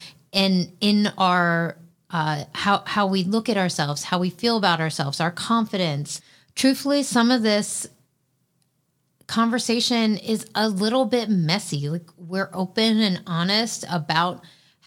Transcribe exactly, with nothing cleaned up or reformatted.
And in our, uh, how, how we look at ourselves, how we feel about ourselves, our confidence, truthfully, some of this conversation is a little bit messy. Like, we're open and honest about